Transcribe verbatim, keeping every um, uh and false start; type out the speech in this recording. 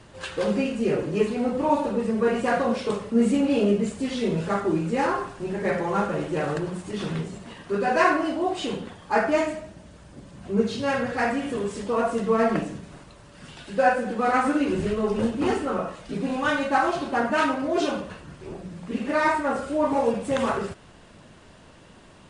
В том-то и дело. Если мы просто будем говорить о том, что на Земле недостижим никакой идеал, никакая полнота идеала недостижима, то тогда мы, в общем, опять начинаем находиться в ситуации дуализма. Ситуация этого разрыва земного и небесного и понимание того, что тогда мы можем прекрасно с формулой С